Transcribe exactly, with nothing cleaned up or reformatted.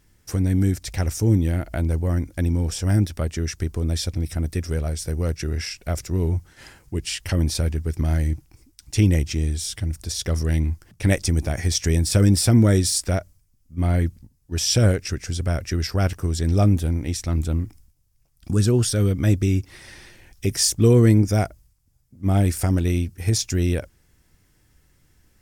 when they moved to California and they weren't anymore surrounded by Jewish people, and they suddenly kind of did realise they were Jewish after all, which coincided with my teenage years, kind of discovering, connecting with that history. And so in some ways that my research, which was about Jewish radicals in London, East London, was also maybe exploring that my family history